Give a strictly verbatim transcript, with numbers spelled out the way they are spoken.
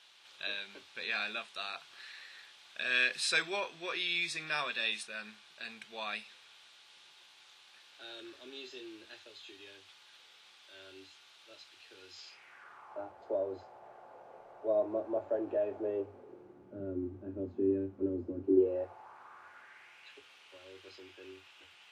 Um, but yeah, I love that. Uh, so what what are you using nowadays then, and why? Um, I'm using F L Studio, and that's because that's what I was. Well, my my friend gave me um, F L Studio when I was like a year twelve or something,